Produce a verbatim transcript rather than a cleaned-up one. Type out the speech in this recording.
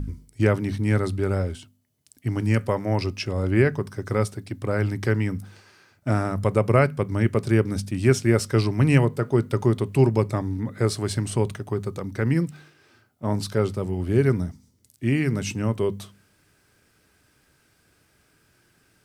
я в них не разбираюсь. И мне поможет человек, вот как раз-таки правильный камин э, подобрать под мои потребности. Если я скажу, мне вот такой-то, такой-то турбо там эс восемьсот какой-то там камин, он скажет, а вы уверены? И начнет от